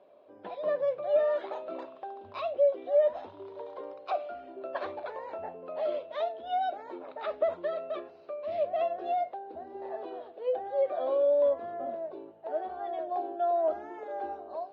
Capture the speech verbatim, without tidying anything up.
Look at cute. And you're cute. And cute. And cute. And cute. Oh. What naman yung mong nose?